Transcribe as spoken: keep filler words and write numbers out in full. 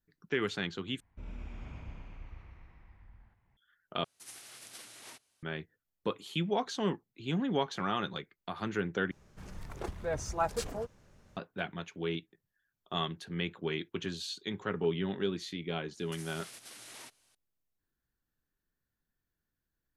they were saying, so he uh, May, but he walks on. He only walks around at like one hundred thirty. They slap it for that much weight um, to make weight, which is incredible. You don't really see guys doing that.